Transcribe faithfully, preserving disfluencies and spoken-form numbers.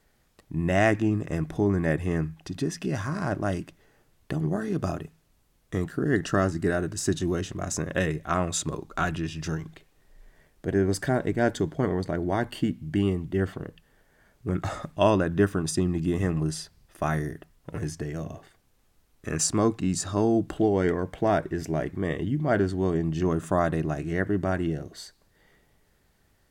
nagging and pulling at him to just get high. Like, don't worry about it. And Craig tries to get out of the situation by saying, hey, I don't smoke. I just drink. But it was kind of, it got to a point where it was like, why keep being different when all that difference seemed to get him was fired on his day off? And Smokey's whole ploy or plot is like, man, you might as well enjoy Friday like everybody else.